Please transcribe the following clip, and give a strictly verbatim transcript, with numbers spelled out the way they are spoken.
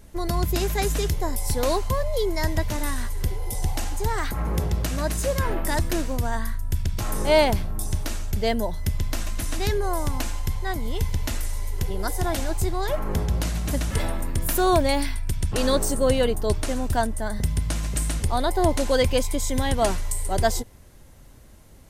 ものを制裁してきた張本人なんだから。じゃあもちろん覚悟は。ええ、でもでも何？今さら命乞い？そうね、命乞いよりとっても簡単。あなたをここで消してしまえば私